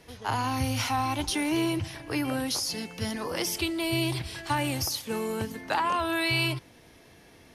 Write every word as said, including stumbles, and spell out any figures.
I had a dream, we were sipping whiskey neat, highest floor of the Bowery.